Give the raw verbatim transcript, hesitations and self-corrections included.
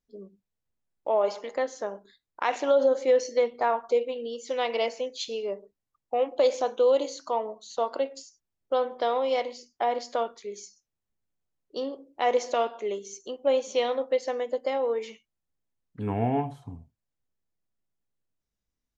Ó, explicação. A filosofia ocidental teve início na Grécia Antiga, com pensadores como Sócrates, Platão e Aristóteles, in, Aristóteles, influenciando o pensamento até hoje. Nossa.